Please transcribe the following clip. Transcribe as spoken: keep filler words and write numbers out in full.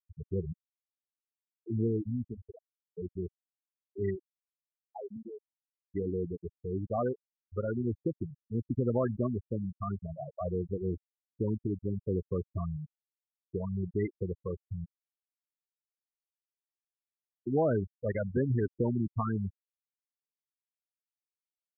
I didn't. It really easy for that. It just, it, I either feel a little bit discouraged about it, but I really shifted. And it's because I've already done this so many times in my life. Either it was going to the gym for the first time, going on a date for the first time. It was, like, I've been here so many times